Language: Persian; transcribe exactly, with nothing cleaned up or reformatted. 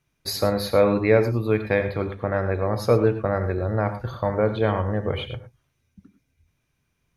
عربستان سعودی از بزرگترین تولید کنندگان و صادرکنندگان نفت خام در جهان میباشد.